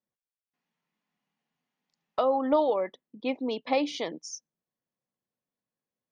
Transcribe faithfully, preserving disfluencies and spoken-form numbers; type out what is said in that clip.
O Lord, give me patience.